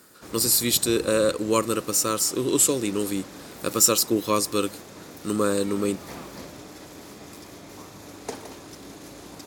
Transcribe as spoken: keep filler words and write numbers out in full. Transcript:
Não sei se viste uh, o Warner a passar-se, eu, eu só li, não vi, a passar-se com o Rosberg numa... numa